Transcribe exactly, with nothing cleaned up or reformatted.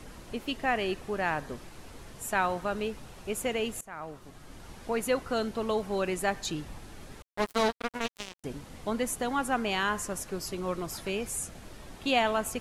e ficarei curado. Salva-me, e serei salvo, pois eu canto louvores a ti. Os outros me dizem: onde estão as ameaças que o Senhor nos fez? Que elas se